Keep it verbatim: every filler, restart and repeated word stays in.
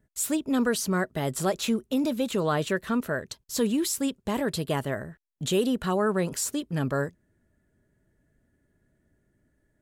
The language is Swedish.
Sleep Number Smart Beds let you individualize your comfort so you sleep better together. J D Power ranks Sleep Number